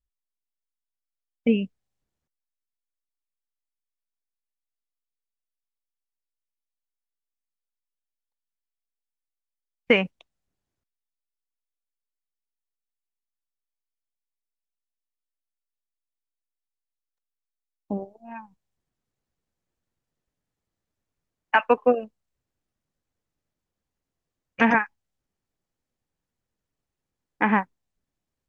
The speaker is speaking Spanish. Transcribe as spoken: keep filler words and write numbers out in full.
Sí, sí, oh, tampoco, ajá, ajá.